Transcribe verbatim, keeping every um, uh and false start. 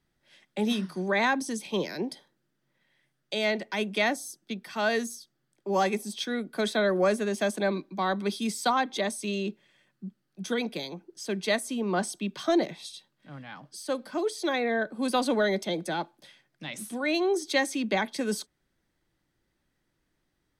And he grabs his hand. And I guess because, well, I guess it's true, Coach Snyder was at this S and M bar, but he saw Jesse drinking. So Jesse must be punished. Oh, no. So Coach Snyder, who is also wearing a tank top, nice, brings Jesse back to the school.